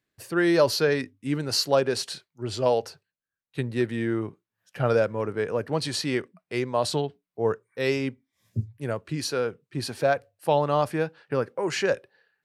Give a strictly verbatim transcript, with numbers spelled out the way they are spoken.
Three, I'll say even the slightest result can give you kind of that motivate. Like once you see a muscle or a, you know, piece of piece of fat falling off you, you're like, oh shit.